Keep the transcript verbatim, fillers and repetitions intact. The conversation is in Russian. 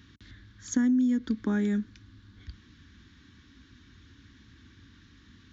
самия тупая